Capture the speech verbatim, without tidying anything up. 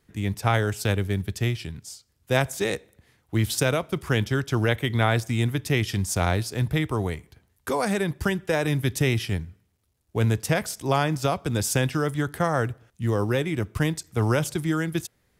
the entire set of invitations. That's it. We've set up the printer to recognize the invitation size and paperweight. Go ahead and print that invitation. When the text lines up in the center of your card, you are ready to print the rest of your invitation.